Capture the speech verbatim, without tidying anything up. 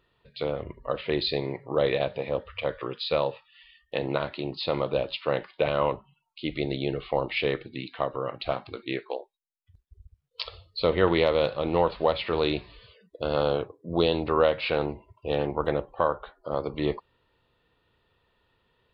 that um, are facing right at the hail protector itself and knocking some of that strength down, keeping the uniform shape of the cover on top of the vehicle. So here we have a, a northwesterly uh, wind direction, and we're going to park uh, the vehicle